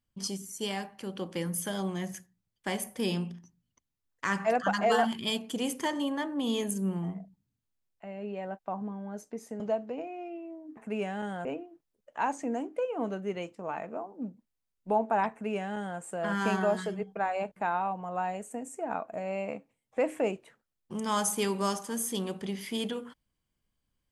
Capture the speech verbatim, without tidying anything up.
Se é o que eu tô pensando, né? Faz tempo. A Ela, fa- água ela, é cristalina mesmo. é, e ela forma umas piscinas, é bem criança, bem, assim, nem tem onda direito lá. É um, bom para a criança, quem gosta de Ah, praia calma, lá é essencial. É perfeito. nossa, eu gosto assim. Eu prefiro.